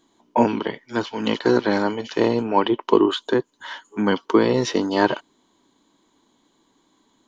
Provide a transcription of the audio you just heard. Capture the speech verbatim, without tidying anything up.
hombre, ¿las muñecas realmente deben morir por usted? ¿ me puede enseñar